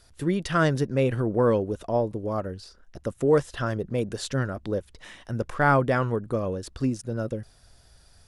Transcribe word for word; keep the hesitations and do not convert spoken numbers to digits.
Three times it made her whirl with all the waters. At the fourth time it made the stern uplift, and the prow downward go, as pleased another.